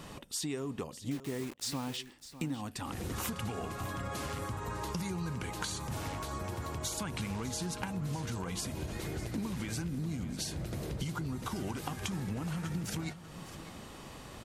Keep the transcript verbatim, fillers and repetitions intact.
co.uk slash in our time. Football, the Olympics, cycling races and motor racing, movies and news. You can record up to one hundred three